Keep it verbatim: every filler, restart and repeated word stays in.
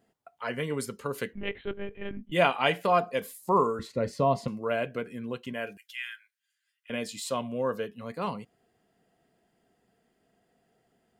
I think it was the perfect mix of it. And yeah, I thought at first I saw some red, but in looking at it again, and as you saw more of it, you're like, oh,